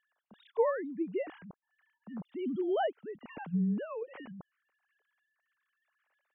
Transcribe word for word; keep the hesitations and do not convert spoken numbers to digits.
Scoring began and seemed likely to have no end.